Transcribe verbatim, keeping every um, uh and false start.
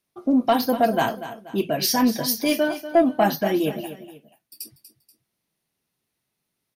un pas de pardal, i per Sant Esteve un pas de llebre.